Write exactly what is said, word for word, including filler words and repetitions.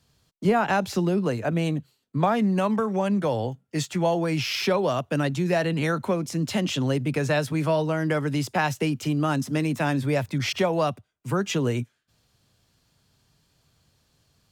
Yeah, absolutely. I mean, my number one goal is to always show up. And I do that in air quotes intentionally because as we've all learned over these past eighteen months, many times we have to show up virtually